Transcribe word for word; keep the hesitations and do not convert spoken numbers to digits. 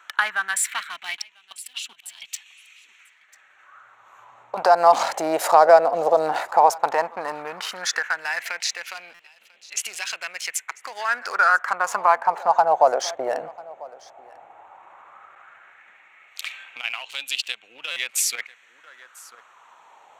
Aiwangers Facharbeit aus der Schulzeit. Und dann noch die Frage an unseren Korrespondenten in München, Stefan Leifert. Stefan, ist die Sache damit jetzt abgeräumt oder kann das im Wahlkampf noch eine Rolle spielen? Nein, auch wenn sich der Bruder jetzt